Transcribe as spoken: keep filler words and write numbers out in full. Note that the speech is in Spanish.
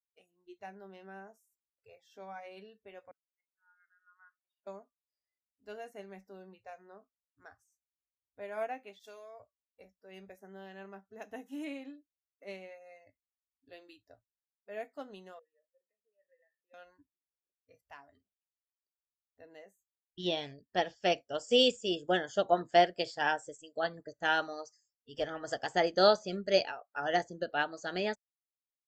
eh, invitándome más que yo a él, pero porque estaba ganando más que yo. Entonces él me estuvo invitando más. Pero ahora que yo estoy empezando a ganar más plata que él, eh, lo invito. Pero es con mi novio, porque es una relación estable. ¿Entendés? Bien, perfecto. Sí, sí. Bueno, yo con Fer, que ya hace cinco años que estábamos y que nos vamos a casar y todo, siempre, ahora siempre pagamos a medias.